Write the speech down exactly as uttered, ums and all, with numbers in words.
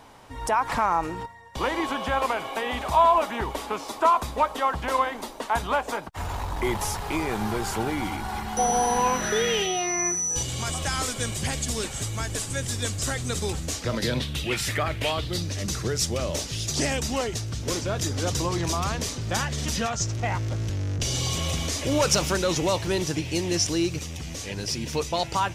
dot com. Ladies and gentlemen, I need all of you to stop what you're doing and listen. It's In This League. For here. My style is impetuous. My defense is impregnable. Come again? With Scott Bogman and Chris Welsh. Can't wait. What does that do? Did that blow your mind? That just happened. What's up, friendos? Welcome into the In This League Fantasy Football Podcast.